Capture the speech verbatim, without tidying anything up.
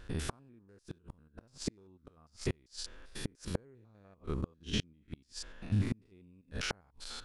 A finely rested on a sealed glass case, fixed very high up above the chimneypiece, and containing a trout.